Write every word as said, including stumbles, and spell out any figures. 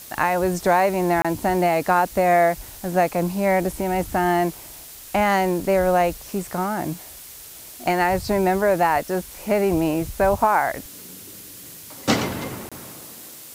I was driving there on Sunday. I got there. I was like, I'm here to see my son. And they were like, he's gone. And I just remember that just hitting me so hard.